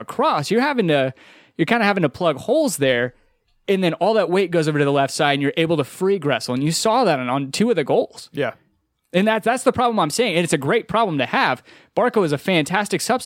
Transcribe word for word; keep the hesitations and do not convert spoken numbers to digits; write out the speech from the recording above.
across, you're having to, you're kind of having to plug holes there. And then all that weight goes over to the left side and you're able to free wrestle. And you saw that on, on two of the goals. Yeah. And that, that's the problem I'm saying. And it's a great problem to have. Barco is a fantastic substitute.